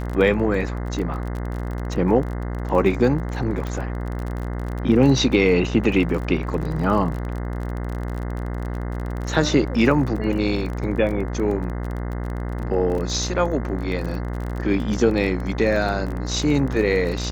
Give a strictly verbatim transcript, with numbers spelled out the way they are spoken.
외모에 속지마. 제목 덜 익은 삼겹살. 이런 식의 시들이 몇 개 있거든요. 사실 이런 부분이 굉장히 좀 뭐 시라고 보기에는 그 이전에 위대한 시인들의